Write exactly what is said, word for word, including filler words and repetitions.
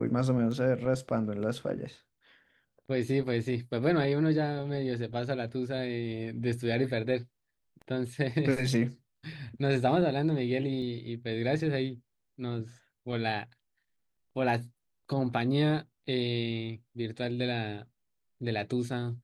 Uy, más o menos se ve raspando en las fallas. Pues sí, pues sí. Pues bueno, ahí uno ya medio se pasa la tusa de, de estudiar y perder. Entonces, Pues sí, nos estamos hablando, Miguel, y, y pues gracias ahí nos por la, por la compañía eh, virtual de la, de la tusa